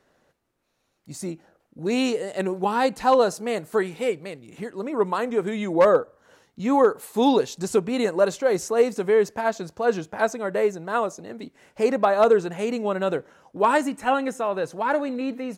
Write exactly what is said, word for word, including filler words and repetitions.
You see, we, and why tell us, man, for, hey, man, here, let me remind you of who you were. You were foolish, disobedient, led astray, slaves to various passions, pleasures, passing our days in malice and envy, hated by others and hating one another. Why is he telling us all this? Why do we need these